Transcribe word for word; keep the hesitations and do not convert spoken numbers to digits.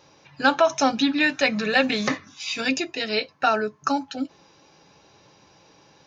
L'importante bibliothèque de l'abbaye fut récupérée par le canton.